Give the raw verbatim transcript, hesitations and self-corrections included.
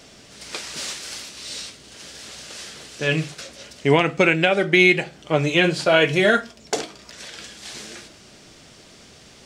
Then you want to put another bead on the inside here.